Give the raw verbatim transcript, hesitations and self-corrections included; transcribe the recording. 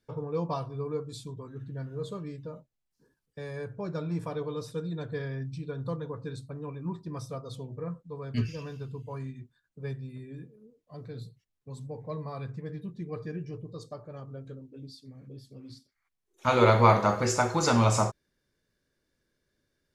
Giacomo Leopardi, dove lui ha vissuto gli ultimi anni della sua vita, e poi da lì fare quella stradina che gira intorno ai quartieri spagnoli, l'ultima strada sopra, dove Mm. praticamente tu poi vedi anche lo sbocco al mare, ti vedi tutti i quartieri giù, tutta Spacca Napoli, anche una bellissima, bellissima vista. Allora, guarda, questa cosa non la sapevo.